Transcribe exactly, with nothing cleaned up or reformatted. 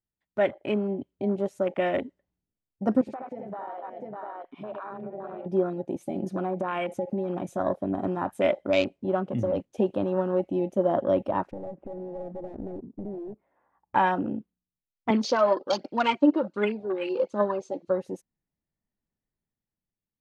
but in in just like a the perspective that, that hey, I'm the one dealing with these things. When I die, it's like me and myself, and and that's it, right? You don't get mm-hmm. to like take anyone with you to that like afterlife journey, whatever that might be. Um, and so like when I think of bravery, it's always like versus